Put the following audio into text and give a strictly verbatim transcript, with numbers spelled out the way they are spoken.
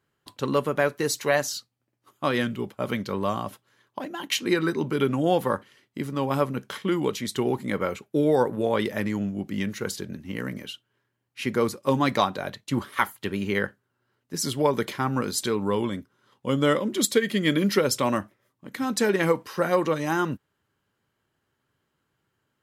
to love about this dress? I end up having to laugh. I'm actually a little bit in awe of her, even though I haven't a clue what she's talking about or why anyone would be interested in hearing it. She goes, "Oh my God, Dad, do you have to be here?" This is while the camera is still rolling. I'm there, I'm just taking an interest on her. I can't tell you how proud I am.